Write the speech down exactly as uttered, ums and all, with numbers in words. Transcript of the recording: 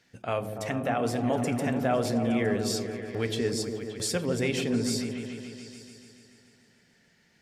of ten thousand, multi ten thousand years, which is civilizations